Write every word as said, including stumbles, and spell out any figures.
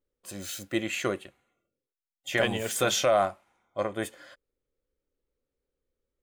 в пересчете, чем Конечно. в США. То есть